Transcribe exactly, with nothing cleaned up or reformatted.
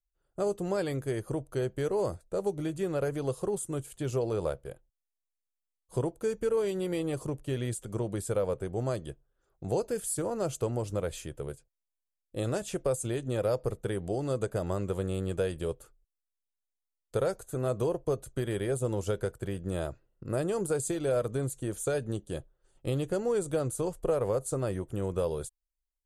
А вот маленькое хрупкое перо, того гляди, норовило хрустнуть в тяжелой лапе. Хрупкое перо и не менее хрупкий лист грубой сероватой бумаги. Вот и все, на что можно рассчитывать. Иначе последний рапорт трибуна до командования не дойдет. Тракт на Дорпот перерезан уже как три дня. На нем засели ордынские всадники, и никому из гонцов прорваться на юг не удалось.